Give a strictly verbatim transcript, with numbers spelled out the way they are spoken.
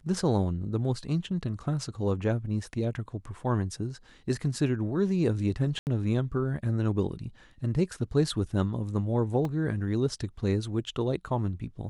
This alone, the most ancient and classical of Japanese theatrical performances, is considered worthy of the attention of the emperor and the nobility, and takes the place with them of the more vulgar and realistic plays which delight common people.